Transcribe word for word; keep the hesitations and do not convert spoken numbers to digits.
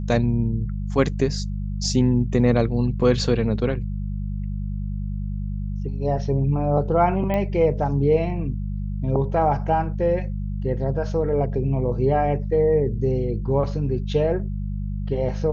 tan fuertes sin tener algún poder sobrenatural. Sí, así mismo otro anime que también me gusta bastante, que trata sobre la tecnología este de Ghost in the Shell, que es